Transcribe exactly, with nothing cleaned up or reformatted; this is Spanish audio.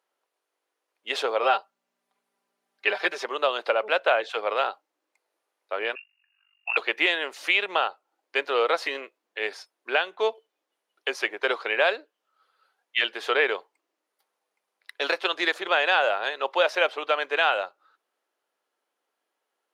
Y eso es verdad. Que la gente se pregunta dónde está la plata, eso es verdad. ¿Está bien? Los que tienen firma dentro de Racing es Blanco, el secretario general y el tesorero. El resto no tiene firma de nada, ¿eh? No puede hacer absolutamente nada.